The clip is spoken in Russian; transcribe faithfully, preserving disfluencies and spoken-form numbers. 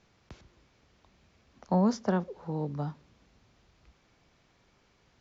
остров оба